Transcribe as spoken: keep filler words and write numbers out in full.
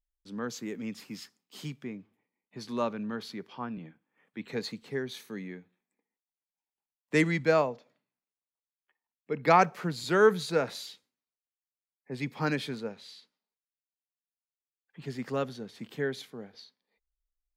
His mercy, it means he's keeping his love and mercy upon you because he cares for you. They rebelled, but God preserves us as he punishes us because he loves us, he cares for us.